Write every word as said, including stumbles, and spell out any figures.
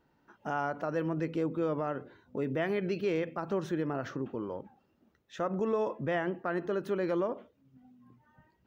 তাদের মধ্যে কেউ কেউ আবার ওই ব্যাঙের দিকে পাথর ছুঁড়ে মারা শুরু করলো। সবগুলো ব্যাঙ পানির তলে চলে গেল।